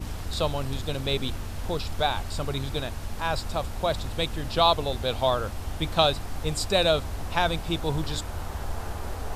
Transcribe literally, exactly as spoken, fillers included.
someone who's going to maybe push back, somebody who's going to ask tough questions, make your job a little bit harder, because instead of having people who just